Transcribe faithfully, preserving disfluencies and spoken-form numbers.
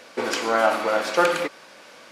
this round when I start to get